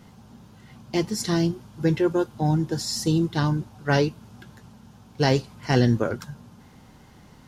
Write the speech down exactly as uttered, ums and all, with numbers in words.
At this time, Winterberg owned the same town right like Hallenberg.